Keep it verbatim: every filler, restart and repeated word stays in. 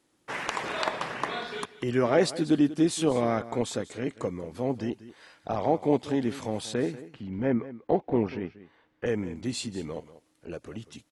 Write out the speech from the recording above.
Et le reste de l'été sera consacré, comme en Vendée, à rencontrer les Français qui, même en congé, aiment décidément la politique.